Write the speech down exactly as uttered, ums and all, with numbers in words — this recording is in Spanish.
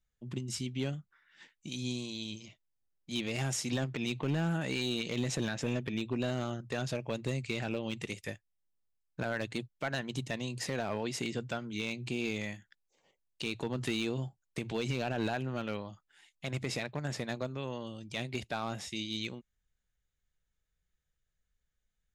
un principio y, y ves así la película y el desenlace en la película te vas a dar cuenta de que es algo muy triste. La verdad que para mí Titanic se grabó y se hizo tan bien que, que como te digo, te puede llegar al alma luego. En especial con la escena cuando Jack estaba así, un